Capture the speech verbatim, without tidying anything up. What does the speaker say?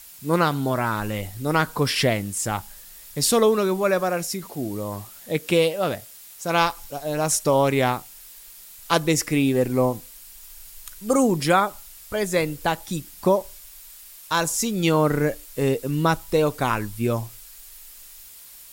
non ha morale, non ha coscienza, è solo uno che vuole pararsi il culo e che, vabbè, sarà la, la storia a descriverlo. Brugia presenta Chicco al signor eh, Matteo Calvio.